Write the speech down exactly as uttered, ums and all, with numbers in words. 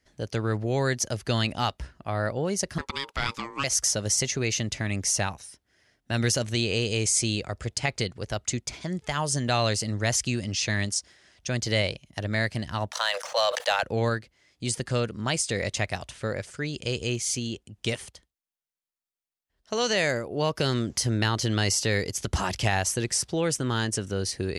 that the rewards of going up are always accompanied by the risks of a situation turning south. Members of the A A C are protected with up to ten thousand dollars in rescue insurance. Join today at American Alpine Club dot org. Use the code Meister at checkout for a free A A C gift. Hello there. Welcome to Mountain Meister. It's the podcast that explores the minds of those who